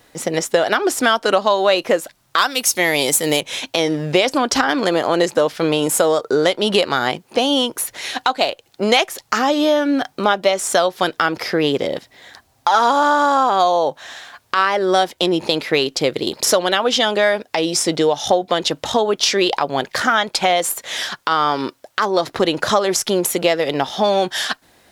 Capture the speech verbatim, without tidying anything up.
And it's still, and I'm gonna smile through the whole way because I'm experiencing it, and there's no time limit on this though for me. So let me get mine. Thanks. Okay, next, I am my best self when I'm creative. Oh, I love anything creativity. So when I was younger, I used to do a whole bunch of poetry. I won contests. Um, I love putting color schemes together in the home.